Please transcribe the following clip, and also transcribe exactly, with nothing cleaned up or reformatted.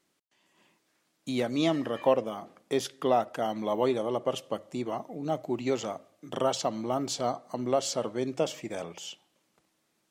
I a mi em recorda, és clar que amb la boira de la perspectiva, una curiosa ressemblança amb les serventes fidels.